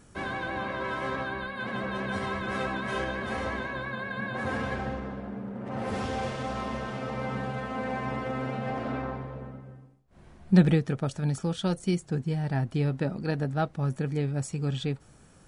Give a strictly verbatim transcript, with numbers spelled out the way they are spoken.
Dobro jutro, poštovani slušalci, studija Radio Beograda dva, pozdravljaju vas Igor Živ.